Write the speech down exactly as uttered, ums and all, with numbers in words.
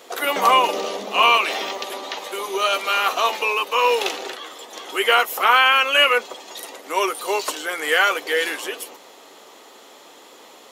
Welcome home, all of you, to uh, my humble abode. We got fine living. You know the corpses and the alligators, it's